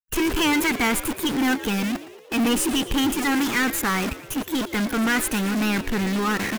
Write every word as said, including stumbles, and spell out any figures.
Tin pans are best to keep milk in, and they should be painted on the outside to keep them from rusting when they are put in water.